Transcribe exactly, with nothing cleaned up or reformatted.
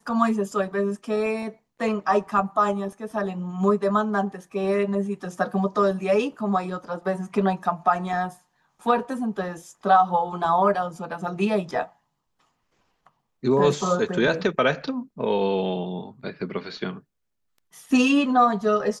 como dices tú, hay veces que ten- hay campañas que salen muy demandantes que necesito estar como todo el día ahí, como hay otras veces que no hay campañas fuertes, entonces trabajo una hora, dos horas al día y ya. ¿Y Entonces todo vos depende. estudiaste para esto o es de profesión? Sí, no, yo